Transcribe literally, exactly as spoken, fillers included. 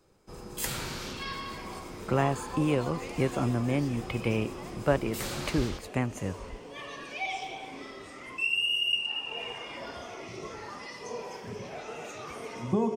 Glass eel is on the menu today, but it's too expensive. Book